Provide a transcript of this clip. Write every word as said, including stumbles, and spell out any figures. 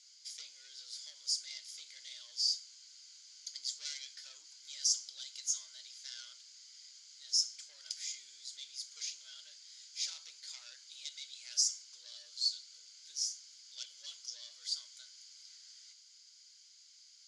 fingers, those homeless man fingernails. And he's wearing a coat, and he has some blankets on that he found. He has some torn up shoes. Maybe he's pushing around a shopping cart. He maybe has some gloves. This, like one glove or something.